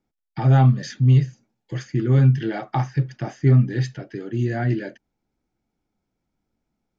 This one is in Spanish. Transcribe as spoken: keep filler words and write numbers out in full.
Adam Smith osciló entre la aceptación de esta teoría y la